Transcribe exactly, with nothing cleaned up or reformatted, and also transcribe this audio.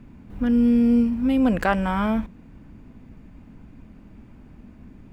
มันไม่เหมือนกันนะ